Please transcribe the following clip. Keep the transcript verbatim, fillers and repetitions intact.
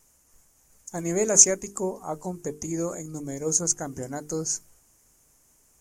A nivel asiático ha competido en numerosos campeonatos.